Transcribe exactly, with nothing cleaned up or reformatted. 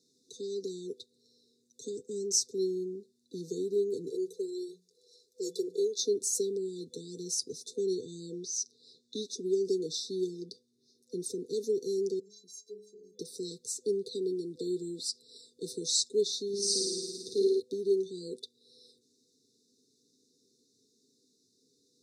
called out, caught on screen, evading an inquiry, like an ancient samurai goddess with twenty arms, each wielding a shield, and from every angle she skillfully deflects incoming invaders of her squishy, beating heart.